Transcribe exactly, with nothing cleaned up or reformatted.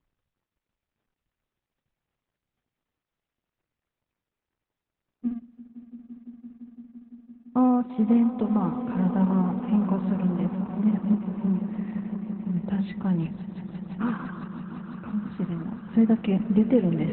ああ、自然とまあ体が変化するんですかね。うんうんうん、確かに。ああ、かもしれない。それだけ出てるんです